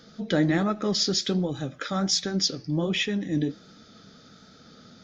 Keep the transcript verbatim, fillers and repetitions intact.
A dynamical system will have constants of motion in it.